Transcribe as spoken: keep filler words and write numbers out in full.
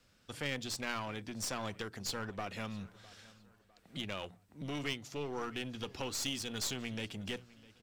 the fan just now, and it didn't sound like they're concerned about him, you know, moving forward into the postseason, assuming they can get